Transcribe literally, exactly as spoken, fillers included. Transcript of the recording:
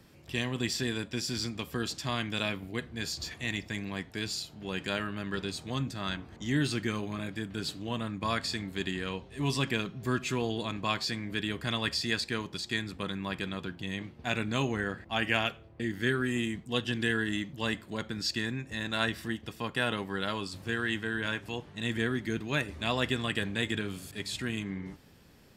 Can't really say that this isn't the first time that I've witnessed anything like this. Like, I remember this one time, years ago, when I did this one unboxing video. It was like a virtual unboxing video, kind of like C S G O with the skins, but in like another game. Out of nowhere, I got a very legendary, like, weapon skin, and I freaked the fuck out over it. I was very, very hypeful in a very good way. Not like in like a negative, extreme